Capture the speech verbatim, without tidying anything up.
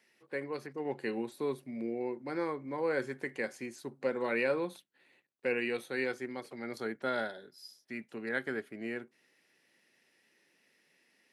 Tengo así como que gustos muy, bueno, no voy a decirte que así súper variados, pero yo soy así más o menos ahorita, si tuviera que definir